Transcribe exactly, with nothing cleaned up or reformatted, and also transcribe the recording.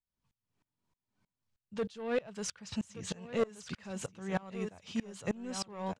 The joy of this Christmas season is because of the reality that He is in this world